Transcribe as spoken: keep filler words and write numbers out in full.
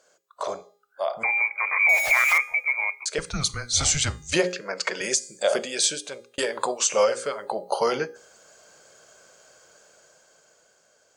kun beskæftiger os med, så synes jeg virkelig, man skal læse den, ja. Fordi jeg synes, den giver en god sløjfe og en god krølle.